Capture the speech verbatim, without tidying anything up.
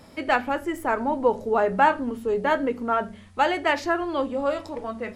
در فصل سرما با قوای برق مساعدت میکند، ولی در شهر و ناحیه‌های قرغان‌تپه